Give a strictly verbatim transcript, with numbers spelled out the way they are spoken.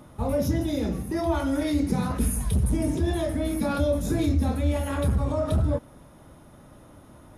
How is she name? The one Rita. This little Rita looks sweet to me and I